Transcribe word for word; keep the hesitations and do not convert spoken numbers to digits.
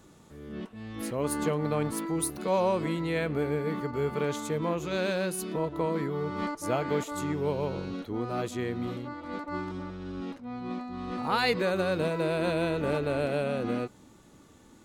Co ściągnąć z pustkowi niemych, by wreszcie morze spokoju zagościło tu na ziemi. Ajde le le le le le.